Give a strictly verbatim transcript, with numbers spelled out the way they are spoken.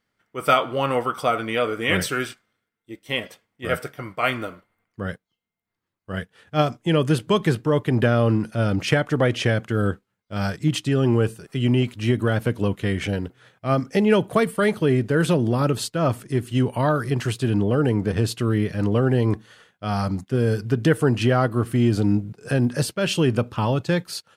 without one overclouding the other? The answer right. is you can't. You right. have to combine them. Right. Right. Uh, you know, this book is broken down um, chapter by chapter, uh, each dealing with a unique geographic location. Um, and, you know, quite frankly, there's a lot of stuff if you are interested in learning the history and learning um, the the different geographies and and especially the politics